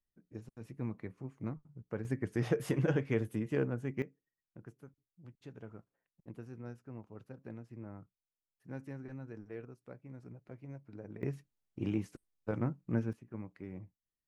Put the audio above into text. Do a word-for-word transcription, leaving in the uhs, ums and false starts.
Es así como que, uf, ¿no? Parece que estoy haciendo ejercicio, no sé qué. Me cuesta mucho trabajo. Entonces no es como forzarte, ¿no? Sino, si no tienes ganas de leer dos páginas, una página, pues la lees y listo, ¿no? No es así como que